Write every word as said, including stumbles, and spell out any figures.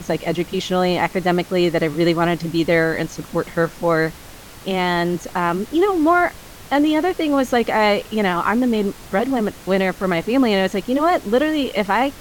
like educationally, academically, that I really wanted to be there and support her for. And, um, you know, more, and the other thing was like, I, you know, I'm the main breadwinner for my family. And I was like, you know what, literally, if I